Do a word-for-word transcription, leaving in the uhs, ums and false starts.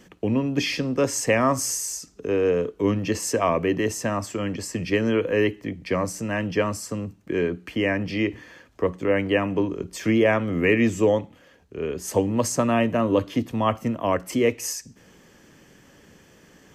Onun dışında seans e, öncesi, A B D seansı öncesi General Electric, Johnson and Johnson, e, P and G, Procter and Gamble, üç M, Verizon, e, savunma sanayiden Lockheed Martin, R T X